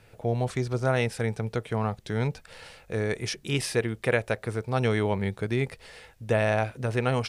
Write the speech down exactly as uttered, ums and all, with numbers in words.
home office-ben az elején szerintem tök jónak tűnt, és észszerű keretek között nagyon jól működik, de, de azért nagyon